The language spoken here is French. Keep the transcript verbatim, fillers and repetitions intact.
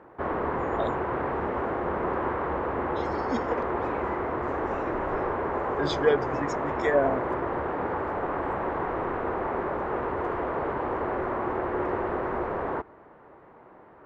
Je viens de vous expliquer un...